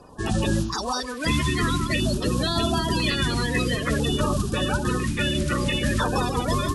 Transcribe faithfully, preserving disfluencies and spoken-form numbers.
I wanna run down, nobody I wanna love. I wanna run